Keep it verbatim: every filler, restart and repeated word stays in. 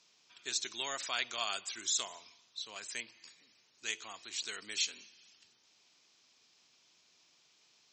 is to glorify God through song. So I think they accomplished their mission.